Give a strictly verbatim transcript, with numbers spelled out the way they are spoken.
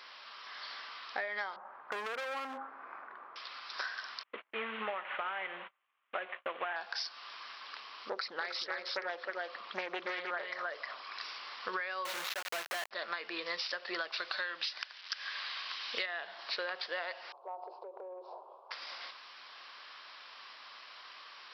I don't know. The little one? It seems more fine, like the wax. Looks nicer, nice for like, for like maybe doing like, like rails and stuff like that. That might be an inch stuff to be like for curbs. Yeah, so that's that. Lots of stickers.